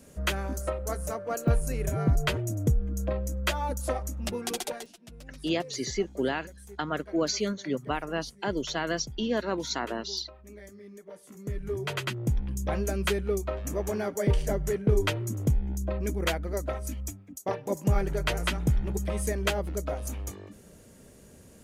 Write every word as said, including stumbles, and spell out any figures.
I absis circular amb arcuacions llombardes adossades i arrebossades.